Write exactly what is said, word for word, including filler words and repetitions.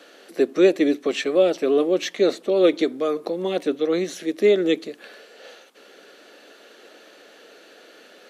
пити, відпочивати, лавочки, столики, банкомати, дорогі світильники.